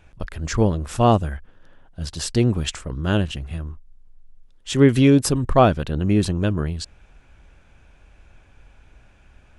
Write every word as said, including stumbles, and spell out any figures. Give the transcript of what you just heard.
but controlling father, as distinguished from managing him. She reviewed some private and amusing memories.